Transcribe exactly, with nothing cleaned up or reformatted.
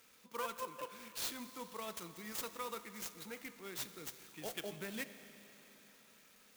procentų, šimtų procentų. Jis atrodo, kad jis, žinai, kaip šitas, o, obelis.